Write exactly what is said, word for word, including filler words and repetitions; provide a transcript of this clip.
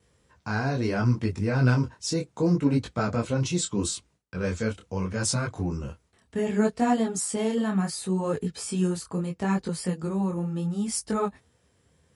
Aeriam Petlianam secontulit Papa Franciscus, refert Olga Sacun. Per rotalem sellam a suo ipsius comitatus egrorum ministro